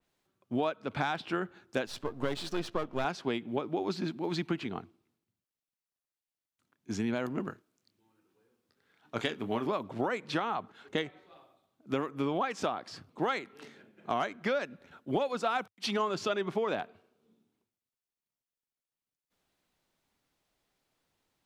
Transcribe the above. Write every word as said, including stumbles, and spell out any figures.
what the pastor that sp- graciously spoke last week, what, what was his, what was he preaching on? Does anybody remember? Okay, the one as well. Great job. Okay, the, the, the White Sox. Great. All right, good. What was I preaching on the Sunday before that?